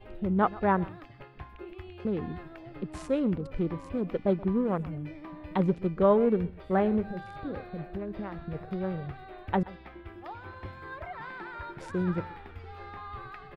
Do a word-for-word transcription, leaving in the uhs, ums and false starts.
He had not round fleas. It seemed, as Peter said, that they grew on him, as if the gold and flame of her spirit had burnt out in the corona, as scenes of